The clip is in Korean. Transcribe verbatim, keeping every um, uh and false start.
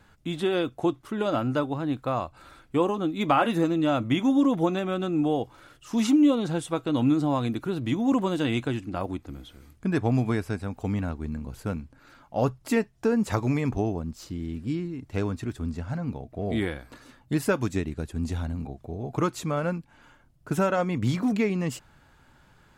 이제 곧 풀려난다고 하니까 여론은 이 말이 되느냐. 미국으로 보내면은 뭐 수십 년을 살 수밖에 없는 상황인데 그래서 미국으로 보내자는 얘기까지 좀 나오고 있다면서요. 근데 법무부에서 지금 고민하고 있는 것은 어쨌든 자국민 보호 원칙이 대원칙으로 존재하는 거고 예. 일사부재리가 존재하는 거고 그렇지만은 그 사람이 미국에 있는 시...